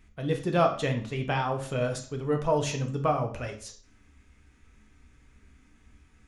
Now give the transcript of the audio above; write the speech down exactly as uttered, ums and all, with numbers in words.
I lifted up gently, bow first, with a repulsion of the bow plate.